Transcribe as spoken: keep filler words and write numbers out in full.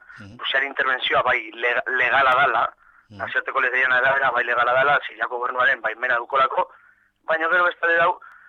mm-hmm. Zer interbentzioa bai legala dala, mm-hmm. Nazioarteko legeen arabera bai legala dala, Siriako gobernuaren baimena dukolako, baina gero beste dau,